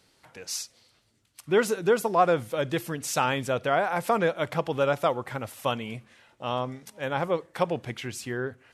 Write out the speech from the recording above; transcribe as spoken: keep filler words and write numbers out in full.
this. There's there's a lot of uh, different signs out there. I, I found a, a couple that I thought were kind of funny, um, and I have a couple pictures here.